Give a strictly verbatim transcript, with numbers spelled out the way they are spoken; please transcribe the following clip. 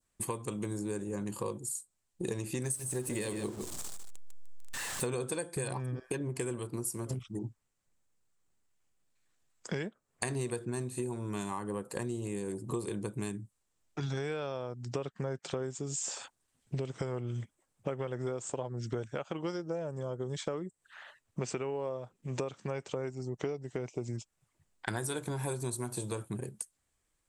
مفضل بالنسبة لي يعني خالص. يعني في ناس كتير تيجي قوي قوي. طب لو قلت لك أحسن مم. فيلم كده الباتمان سمعته فيه، ايه أنهي باتمان فيهم عجبك؟ أنهي جزء الباتمان؟ اللي هي The Dark Knight Rises. دول كانوا ال- أجمل أجزاء الصراحة بالنسبة لي. آخر جزء ده يعني ما عجبنيش أوي، بس اللي هو Dark Knight Rises وكده دي كانت لذيذة. أنا عايز أقول لك إن أنا لحد دلوقتي ما سمعتش دارك نايت.